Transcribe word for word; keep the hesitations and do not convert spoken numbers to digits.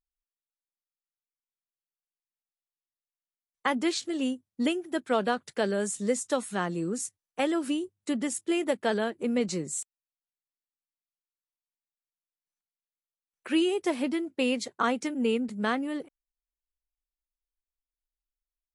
Additionally, link the product colors list of values, L O V, to display the color images. Create a hidden page item named Manual